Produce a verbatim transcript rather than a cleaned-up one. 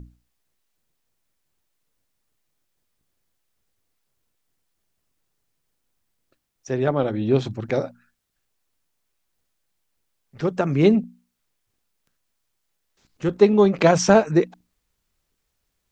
Sería maravilloso, porque ah, yo también, yo tengo en casa, de,